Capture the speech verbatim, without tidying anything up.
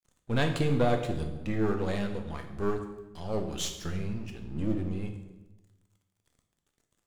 When I came back to the dear land of my birth, all was strange and new to me.